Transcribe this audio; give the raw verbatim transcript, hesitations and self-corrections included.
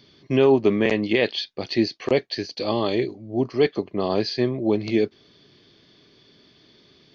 know the man yet, but his practised eye would recognize him when he appeared.